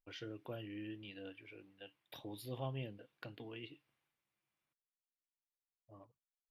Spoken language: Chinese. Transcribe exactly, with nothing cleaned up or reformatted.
而是关于你的就是你的投资方面的更多一些。嗯。